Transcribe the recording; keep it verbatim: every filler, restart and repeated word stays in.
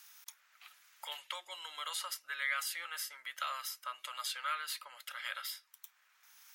Contó con numerosas delegaciones invitadas tanto nacionales como extranjeras.